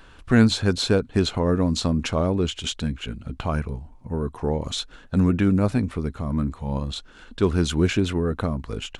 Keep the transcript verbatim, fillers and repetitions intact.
Prince had set his heart on some childish distinction, a title or a cross, and would do nothing for the common cause till his wishes were accomplished.